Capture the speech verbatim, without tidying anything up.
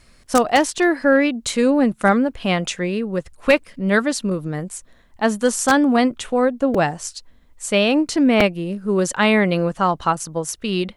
So Esther hurried to and from the pantry with quick, nervous movements as the sun went toward the west, saying to Maggie, who was ironing with all possible speed,